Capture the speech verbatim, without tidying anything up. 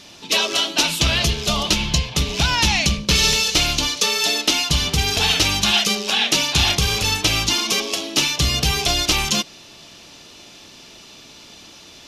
Diablo anda suelto. ¡Hey! ¡Hey, hey, hey, hey!